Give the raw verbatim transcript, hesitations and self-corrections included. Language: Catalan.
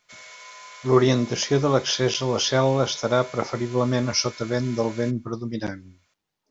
L'orientació de l'accés a la cel·la estarà preferiblement a sotavent del vent predominant.